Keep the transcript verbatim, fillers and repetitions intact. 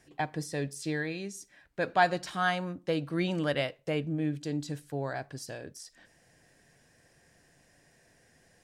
episode series, but by the time they greenlit it, they'd moved into four episodes.